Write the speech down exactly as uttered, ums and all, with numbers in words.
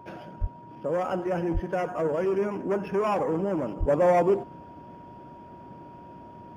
سواء لأهل الكتاب أو غيرهم، والحوار عموما وضوابط